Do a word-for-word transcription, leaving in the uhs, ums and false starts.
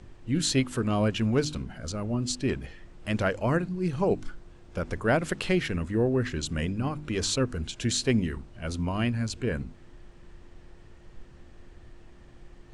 You seek for knowledge and wisdom, as I once did, and I ardently hope that the gratification of your wishes may not be a serpent to sting you, as mine has been.